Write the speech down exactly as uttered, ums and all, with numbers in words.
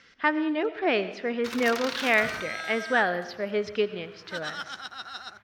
Have you no praise for his noble character as well as for his goodness to us?